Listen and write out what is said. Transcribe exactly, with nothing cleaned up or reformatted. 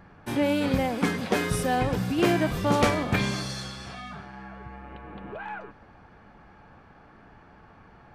Feeling so beautiful.